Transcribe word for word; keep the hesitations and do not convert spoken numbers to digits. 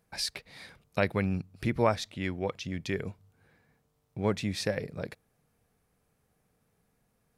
ask, like when people ask you, what do you do? What do you say? Like,